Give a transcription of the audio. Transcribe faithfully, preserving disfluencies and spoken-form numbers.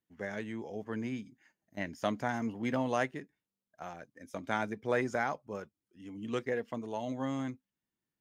value over need. And sometimes we don't like it. Uh, and sometimes it plays out, but you, when you look at it from the long run,